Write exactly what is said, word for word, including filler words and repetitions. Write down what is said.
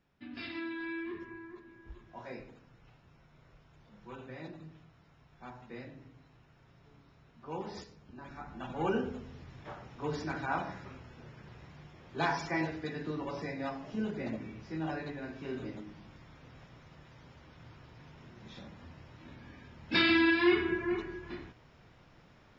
Okay. Full bend, half bend, ghost na, na whole, ghost na half. Last kind of pinaturo ko sa inyo, heel bend. Sino nakarinig ng heel bend?